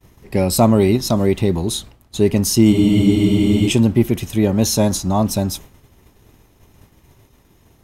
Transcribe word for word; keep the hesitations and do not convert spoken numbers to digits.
like a summary, summary tables. So you can see in P fifty-three are missense, nonsense,